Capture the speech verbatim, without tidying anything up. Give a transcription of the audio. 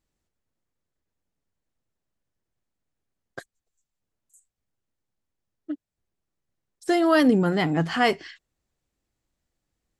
是因为你们两个太